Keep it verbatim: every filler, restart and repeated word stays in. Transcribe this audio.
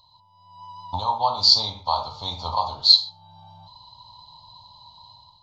No one is saved by the faith of others.